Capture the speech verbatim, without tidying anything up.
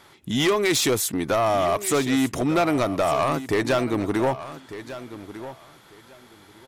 이영애 씨였습니다. 앞서 이 봄날은 간다, 대장금, 그리고 대장금, 그리고